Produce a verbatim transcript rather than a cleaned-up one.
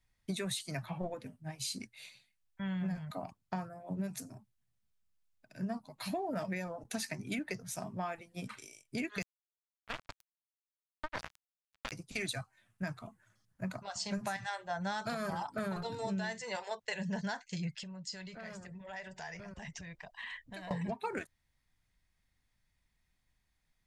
非常識な過保護でもないし、うん。なんか、あの、なんつうの、なんか過保護な親は確かにいるけどさ、周りに。いるけどできるじゃん。なんか、なんか、まあ心なんつう配なんだなとか、の、子供をうん、うん、大事に思ってるんだなっていう気持ちを理解してうん、もらえるとありがうん。たいというか。うてか、わん。かる